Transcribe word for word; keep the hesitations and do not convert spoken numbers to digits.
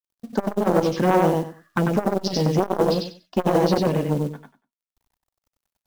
torna mostrada amb formes sensuals que ha desaparegut.